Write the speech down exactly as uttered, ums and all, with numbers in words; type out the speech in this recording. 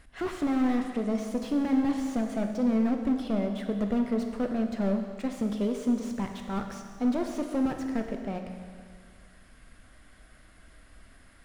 Half an hour after this, the two men left Southampton in an open carriage with the banker's portmanteau, dressing-case, and dispatch-box, and Joseph Wilmot's carpet-bag.